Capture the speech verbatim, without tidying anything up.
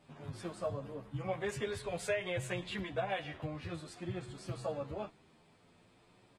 o seu Salvador. E uma vez que eles conseguem essa intimidade com Jesus Cristo, seu Salvador,